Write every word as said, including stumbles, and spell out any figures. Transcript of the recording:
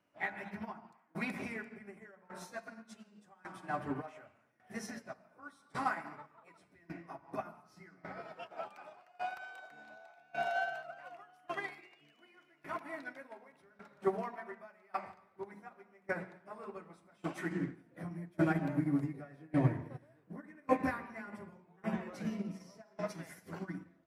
And, and come on, we've, hear, we've been here about seventeen times now to Russia. This is the first time it's been above zero. That works for me. We usually come here in the middle of winter to warm everybody up, but we thought we'd make a, a little bit of a special treat. Come here tonight and be with you guys anyway. We're going to go back now to nineteen seventy-three.